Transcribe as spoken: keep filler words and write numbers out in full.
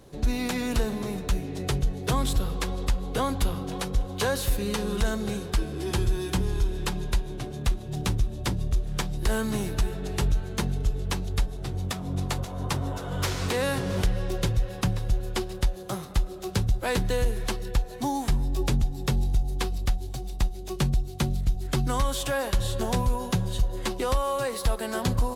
Be, let me be. Don't stop, don't talk, just feel, let me be. Let me be. Yeah. Uh, right there, move. No stress, no rules. You're always talking, I'm cool.